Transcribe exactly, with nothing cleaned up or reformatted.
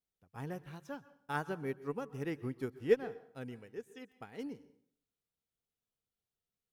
तपाईलाई थाहा छ, आज मेट्रोमा धेरै घुइँचो थिएन अनि मैले सिट पाएँ नि।